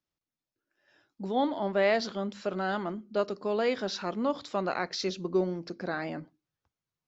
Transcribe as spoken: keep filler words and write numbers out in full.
Guon oanwêzigjen fernamen dat de kollega's har nocht fan de aksjes begûnen te krijen.